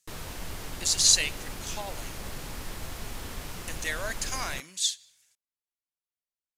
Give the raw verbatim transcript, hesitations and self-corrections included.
is a sacred calling. And there are times